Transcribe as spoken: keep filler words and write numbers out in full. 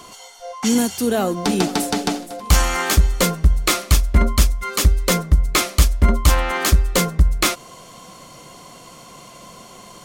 Natural Beat.